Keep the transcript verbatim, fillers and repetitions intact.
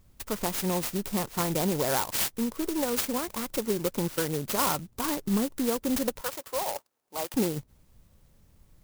Professionals you can't find anywhere else, including those who aren't actively looking for a new job, but might be open to the perfect role, like me.